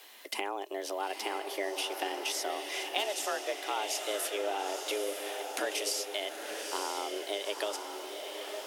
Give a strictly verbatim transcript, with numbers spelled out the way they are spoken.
talent, and there's a lot of talent here in Chifeng. So, and it's for a good cause if you uh, do purchase it. Um, it, it goes